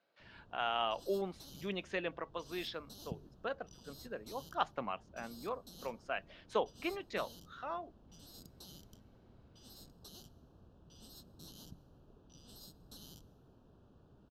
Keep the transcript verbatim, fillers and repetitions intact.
uh, own unique selling proposition. So it's better to consider your customers and your strong side. So can you tell how